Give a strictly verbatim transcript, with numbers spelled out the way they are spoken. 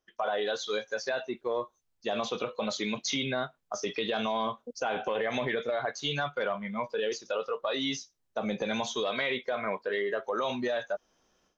para ir al sudeste asiático. Ya nosotros conocimos China, así que ya no, o sea, podríamos ir otra vez a China, pero a mí me gustaría visitar otro país. También tenemos Sudamérica, me gustaría ir a Colombia, estar